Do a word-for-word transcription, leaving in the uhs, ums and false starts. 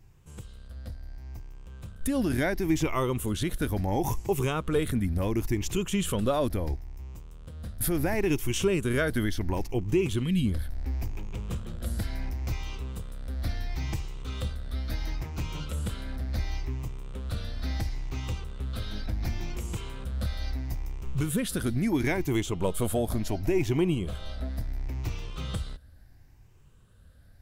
Til de ruitenwisserarm voorzichtig omhoog of raadpleeg indien nodig de instructies van de auto. Verwijder het versleten ruitenwisserblad op deze manier. Bevestig het nieuwe ruitenwisserblad vervolgens op deze manier.